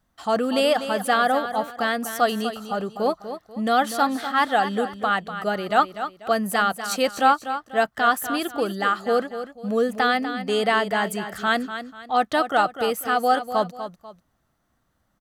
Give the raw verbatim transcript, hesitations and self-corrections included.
हरूले हजारौँ अफगान सैनिकहरूको नरसंहार र लुटपाट गरेर पन्जाब क्षेत्र र काश्मीरको लाहोर, मुल्तान, डेरा गाजी खान, अटक र पेसावर कब्जा गरे।